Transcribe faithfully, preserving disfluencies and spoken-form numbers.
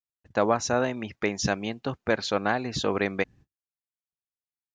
Está basada en mis pensamientos personales sobre envejecer.